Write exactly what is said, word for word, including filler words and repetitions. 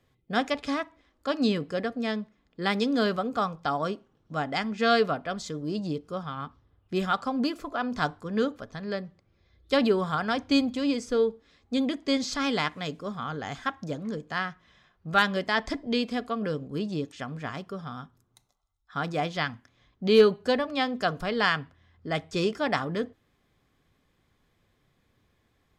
Nói cách khác, có nhiều Cơ Đốc nhân là những người vẫn còn tội và đang rơi vào trong sự hủy diệt của họ vì họ không biết phúc âm thật của nước và Thánh Linh. Cho dù họ nói tin Chúa Giêsu, nhưng đức tin sai lạc này của họ lại hấp dẫn người ta và người ta thích đi theo con đường hủy diệt rộng rãi của họ. Họ dạy rằng điều Cơ Đốc nhân cần phải làm là chỉ có đạo đức.